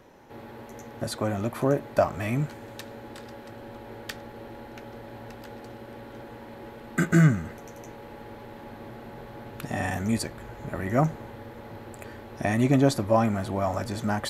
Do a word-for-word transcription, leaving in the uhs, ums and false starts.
Let's go ahead and look for it. Dot main. And music. There we go. And you can adjust the volume as well. I just maxed